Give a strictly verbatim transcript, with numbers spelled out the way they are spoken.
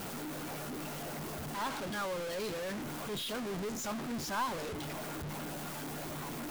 Half an hour later, the sugar hit something solid.